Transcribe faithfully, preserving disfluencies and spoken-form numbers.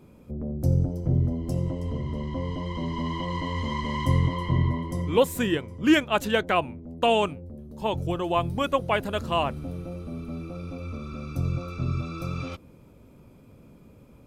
ลดเสี่ยงเลี่ยงอาชญากรรมตอนข้อควรระวังเมื่อต้องไปธนาคาร